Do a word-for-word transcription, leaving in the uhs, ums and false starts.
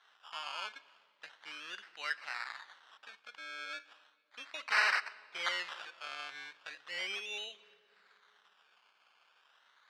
called the Food Forecast. Food Forecast gives um, an annual